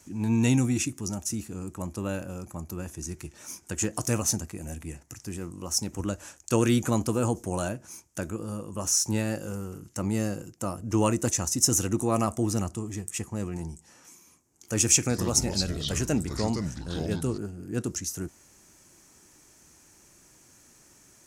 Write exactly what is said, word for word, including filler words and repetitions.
nejnovějších poznatcích kvantové, kvantové fyziky. Takže, a to je vlastně taky energie, protože vlastně podle teorii kvantového pole, tak vlastně tam je ta dualita částice zredukovaná pouze na to, že všechno je vlnění. Takže všechno je to vlastně energie. Takže ten bikom, je to, je to přístroj.